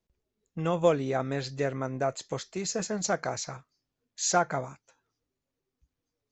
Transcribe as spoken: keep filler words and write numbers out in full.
No volia més germandats postisses en sa casa. S'ha acabat.